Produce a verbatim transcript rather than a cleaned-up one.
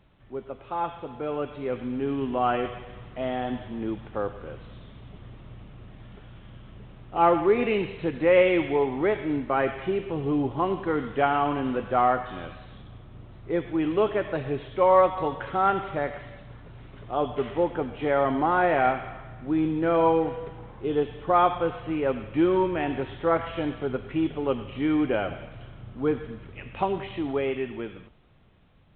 with the possibility of new life and new purpose. Our readings today were written by people who hunkered down in the darkness. If we look at the historical context of the book of Jeremiah, we know it is prophecy of doom and destruction for the people of Judah, with punctuated with